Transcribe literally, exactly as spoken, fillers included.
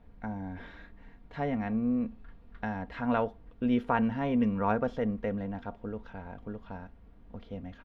อ่าถ้าอย่างนั้นอ่าทางเรารีฟันให้ หนึ่งร้อยเปอร์เซ็นต์ เต็มเลยนะครับคุณลูกค้าคุณลูกค้าโอเคไหมครับ